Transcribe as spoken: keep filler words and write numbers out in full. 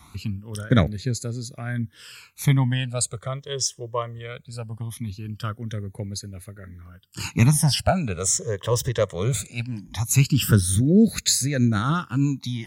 oder genau. Ähnliches. Das ist ein Phänomen, was bekannt ist, wobei mir dieser Begriff nicht jeden Tag untergekommen ist in der Vergangenheit. Ja, das ist das Spannende, dass äh, Klaus-Peter Wolf eben tatsächlich versucht, sehr nah an die